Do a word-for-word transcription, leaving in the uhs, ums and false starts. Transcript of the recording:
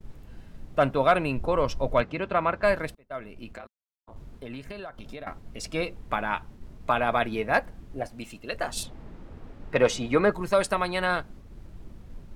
Tanto Garmin, Coros o cualquier otra marca es respetable y cada uno elige la que quiera. Es que para, para variedad, las bicicletas. Pero si yo me he cruzado esta mañana